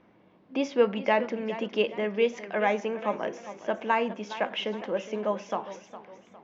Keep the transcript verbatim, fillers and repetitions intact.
This will be done to mitigate the risk arising from A supply disruption to A single source.